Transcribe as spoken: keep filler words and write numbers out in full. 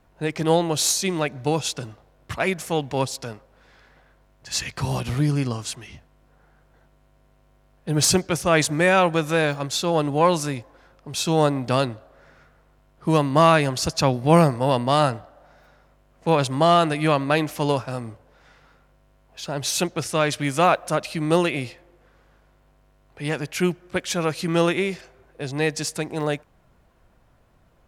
And it can almost seem like boasting, prideful boasting, to say, God really loves me. And we sympathize more with the, I'm so unworthy, I'm so undone. Who am I? I'm such a worm, oh a man. What is man that you are mindful of him? So I'm sympathized with that, that humility. But yet the true picture of humility is not just thinking like,